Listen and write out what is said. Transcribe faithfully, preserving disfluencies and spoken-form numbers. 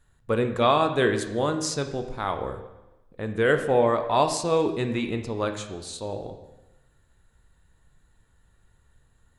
But in God there is one simple power, and therefore also in the intellectual soul.